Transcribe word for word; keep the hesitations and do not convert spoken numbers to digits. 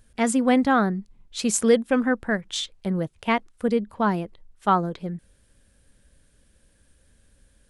As he went on, she slid from her perch and with cat-footed quiet followed him.